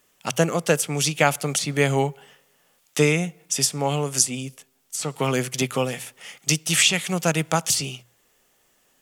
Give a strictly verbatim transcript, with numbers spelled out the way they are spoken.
A ten otec mu říká v tom příběhu, ty jsi mohl vzít cokoliv, kdykoliv. Vždyť ti všechno tady patří.